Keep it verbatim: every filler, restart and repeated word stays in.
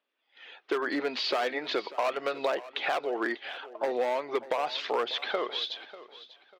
There were even sightings of Ottoman-like cavalry along the Bosphorus coast.